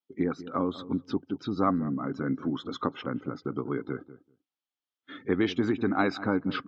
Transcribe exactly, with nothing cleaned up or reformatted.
erst aus und zuckte zusammen, als sein Fuß das Kopfsteinpflaster berührte. Er wischte sich den eiskalten